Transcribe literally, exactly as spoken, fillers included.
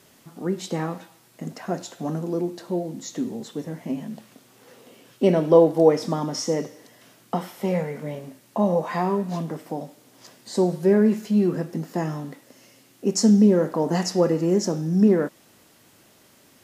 reached out and touched one of the little toadstools with her hand. In a low voice, Mama said, "A fairy ring. Oh, how wonderful. So very few have been found. It's a miracle. That's what it is, a miracle."